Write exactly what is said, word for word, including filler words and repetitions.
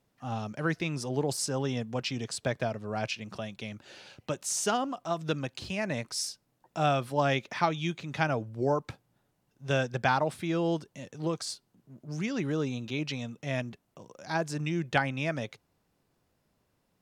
Um, everything's a little silly and what you'd expect out of a Ratchet and Clank game. But some of the mechanics of like how you can kind of warp the the battlefield, it looks really, really engaging and, and adds a new dynamic